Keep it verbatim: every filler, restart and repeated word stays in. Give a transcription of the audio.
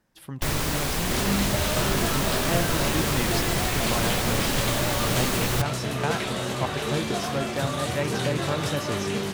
from twenty nineteen. Every good news from my output. Making bouncing back, profit code that slowed down their day-to-day processes.